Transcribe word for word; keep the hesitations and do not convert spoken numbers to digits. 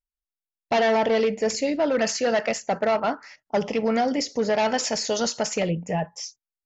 Per a la realització i valoració d'aquesta prova, el tribunal disposarà d'assessors especialitzats.